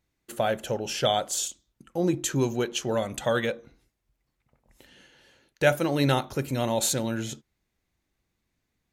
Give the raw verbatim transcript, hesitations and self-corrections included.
five total shots, only two of which were on target. Definitely not clicking on all cylinders